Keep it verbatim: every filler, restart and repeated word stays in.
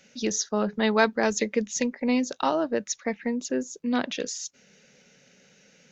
useful if my web browser could synchronize all of its preferences, not just